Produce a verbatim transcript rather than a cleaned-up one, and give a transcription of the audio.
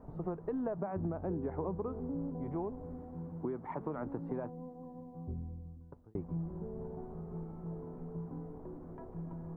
صفر إلا بعد ما أنجح وأبرز يجون ويبحثون عن تسهيلات.